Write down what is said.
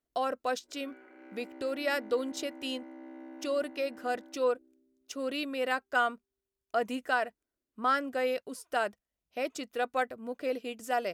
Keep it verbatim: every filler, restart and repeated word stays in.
और पश्चिम, Victoria दोनशें तीन, चोर के घर चोर, छोरी मेरा काम, अधिकार, मान गये उस्ताद हे चित्रपट मुखेल हिट जाले.